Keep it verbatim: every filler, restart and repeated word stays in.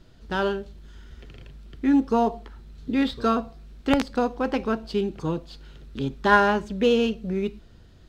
Tal. Un kop, deux kop, tres kop, quatre kop, cinq kop. Les tasses, big, but.